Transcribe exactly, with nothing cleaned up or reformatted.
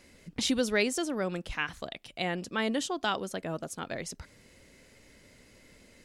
She was raised as a Roman Catholic, and my initial thought was like, oh, that's not very surprising.